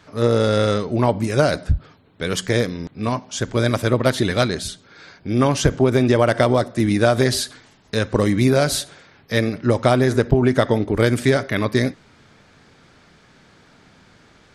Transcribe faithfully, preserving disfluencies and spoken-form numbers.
eh, una obviedad, pero es que no se pueden hacer obras ilegales, no se pueden llevar a cabo actividades eh, prohibidas en locales de pública concurrencia que no tienen...